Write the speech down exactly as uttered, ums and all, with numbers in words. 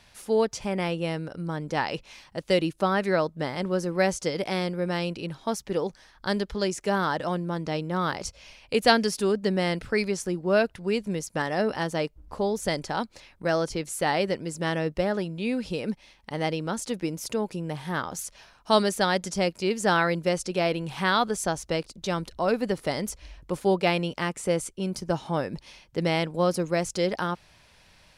four ten a.m. Monday. A thirty-five-year-old man was arrested and remained in hospital under police guard on Monday night. It's understood the man previously worked with Miss Mano as a call centre. Relatives say that Miss Mano barely knew him and that he must have been stalking the house. Homicide detectives are investigating how the suspect jumped over the fence before gaining access into the home. The man was arrested after